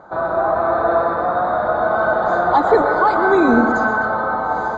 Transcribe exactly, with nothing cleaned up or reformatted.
I feel quite relieved.